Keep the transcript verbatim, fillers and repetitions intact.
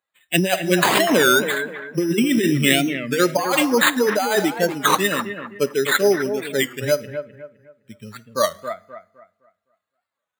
And that when sinners believe in him, their body will still die because of sin, but their soul will go straight to heaven because of Christ.